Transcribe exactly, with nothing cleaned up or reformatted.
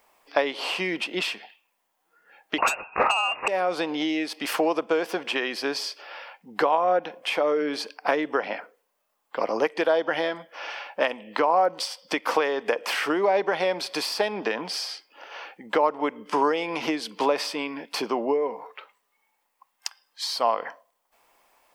a huge issue. Because two thousand years before the birth of Jesus, God chose Abraham. God elected Abraham, and God declared that through Abraham's descendants, God would bring his blessing to the world. So,